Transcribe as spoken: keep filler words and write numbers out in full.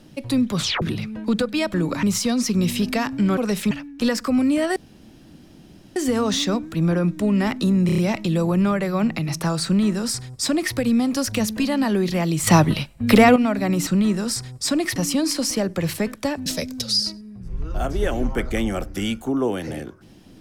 Proyecto imposible. Utopía pluga. Misión significa no por definir. Y las comunidades de Osho, primero en Puna, India, y luego en Oregon, en Estados Unidos, son experimentos que aspiran a lo irrealizable. Crear un organismo unidos son expresión social perfecta. Efectos. Había un pequeño artículo en el